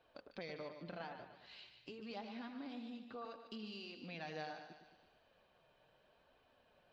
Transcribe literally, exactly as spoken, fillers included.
pero raro. Y viajé a México y mira, ya